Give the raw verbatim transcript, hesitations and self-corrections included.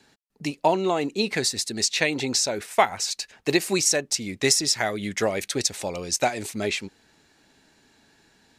The online ecosystem is changing so fast that if we said to you, this is how you drive Twitter followers, that information